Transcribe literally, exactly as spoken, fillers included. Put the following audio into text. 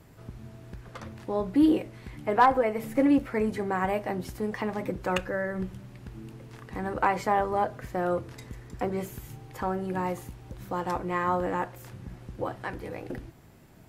will be. And by the way, this is going to be pretty dramatic. I'm just doing kind of like a darker kind of eyeshadow look, so I'm just telling you guys flat out now that that's what I'm doing.